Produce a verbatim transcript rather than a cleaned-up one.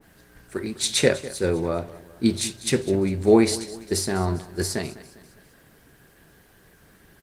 for each chip. So uh, each chip will be voiced to sound the same.